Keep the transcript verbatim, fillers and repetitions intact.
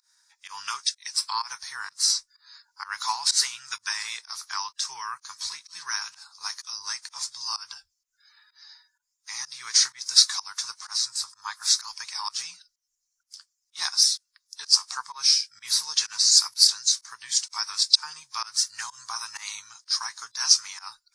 You'll note its odd appearance. I recall seeing the Bay of El Tur completely red, like a lake of blood. And you attribute this color to the presence of microscopic algae? Yes, it's a purplish, mucilaginous substance produced by those tiny buds known by the name Trichodesmia